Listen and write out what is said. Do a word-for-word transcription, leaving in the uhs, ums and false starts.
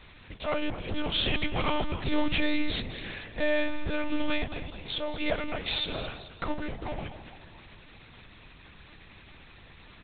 Uh, you know, Sammy went on with the O Js and uh, Little Anthony, so he had a nice uh, career going.